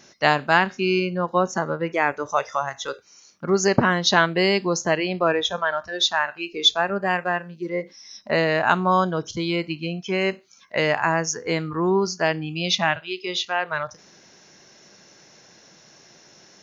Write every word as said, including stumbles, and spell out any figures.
در برخی نقاط سبب گرد و خاک خواهد شد. روز پنجشنبه گستره این بارش‌ها مناطق شرقی کشور رو در بر میگیره. اما نکته دیگه این که از امروز در نیمه شرقی کشور مناطق